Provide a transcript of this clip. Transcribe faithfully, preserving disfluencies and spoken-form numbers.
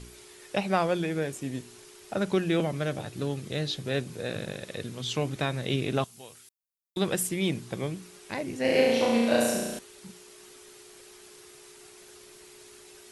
احنا عملنا ايه بقى يا سيدي؟ انا كل يوم عمال ابعت لهم يا شباب، آه المشروع بتاعنا ايه، إيه الاخبار؟ كنا مقسمين تمام، عادي زي اي مشروع بيتقسم.